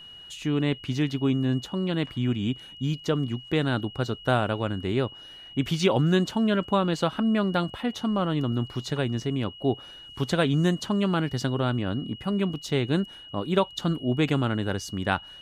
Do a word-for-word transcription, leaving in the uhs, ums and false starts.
취준에 빚을 지고 있는 청년의 비율이 이 점 육 배나 높아졌다라고 하는데요. 이 빚이 없는 청년을 포함해서 한 명당 팔천만 원이 넘는 부채가 있는 셈이었고 부채가 있는 청년만을 대상으로 하면 이 평균 부채액은 일억 천오백여만 원에 달했습니다.